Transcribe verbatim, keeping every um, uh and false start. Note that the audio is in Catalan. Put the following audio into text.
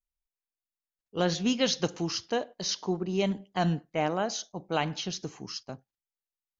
Les bigues de fusta es cobrien amb teles o planxes de fusta.